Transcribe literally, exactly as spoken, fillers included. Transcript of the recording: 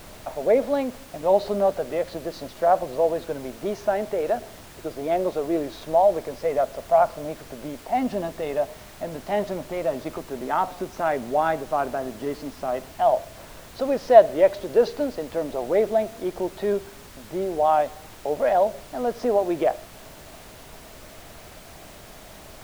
of a wavelength, and also note that the extra distance traveled is always going to be d sine theta, because the angles are really small. We can say that's approximately equal to d tangent of theta, and the tangent of theta is equal to the opposite side, y, divided by the adjacent side, L. So we said the extra distance in terms of wavelength equal to dy over L, and let's see what we get.